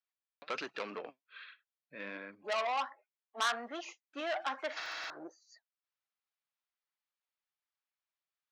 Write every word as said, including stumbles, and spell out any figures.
pratat lite om då. Eh. Ja, man visste ju att det fanns